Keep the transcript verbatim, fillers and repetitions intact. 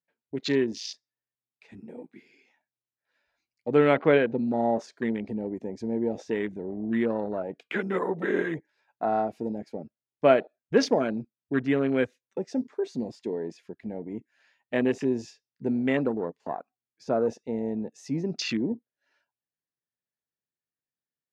which is Kenobi. Although they're not quite at the mall screaming Kenobi thing, so maybe I'll save the real, like, Kenobi uh, for the next one. But this one, we're dealing with, like, some personal stories for Kenobi, and this is the Mandalore plot. We saw this in season two.